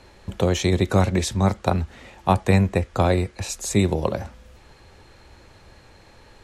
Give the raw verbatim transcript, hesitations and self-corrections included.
Toi ŝi rigardis Martan atente kaj scivole.